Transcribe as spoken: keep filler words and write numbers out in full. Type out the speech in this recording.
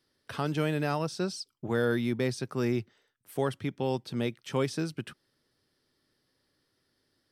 conjoint analysis where you basically force people to make choices between